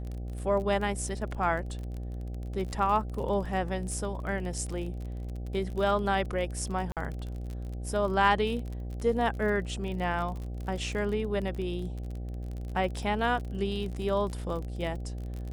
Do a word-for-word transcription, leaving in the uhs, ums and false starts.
For when I sit apart, they talk, O heaven, so earnestly, it well nigh breaks my heart. So, laddie, dinna urge me now, I surely winna be. I cannot leave the old folk yet,